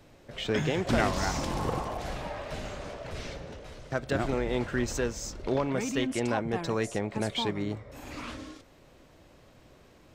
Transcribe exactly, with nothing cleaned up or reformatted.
Actually, game times no, have definitely no. increased, as one mistake in that mid to late game can actually be